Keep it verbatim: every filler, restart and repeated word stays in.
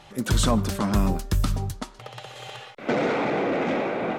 Interessante verhalen.